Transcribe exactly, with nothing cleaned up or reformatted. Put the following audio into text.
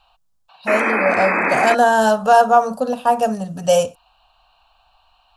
حلو قوي ده، انا بقى بعمل كل حاجة من البداية.